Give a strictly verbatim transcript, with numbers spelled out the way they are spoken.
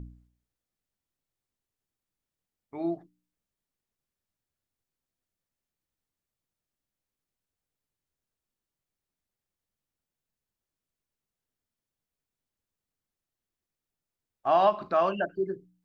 Uh, اه كنت هقول لك كده.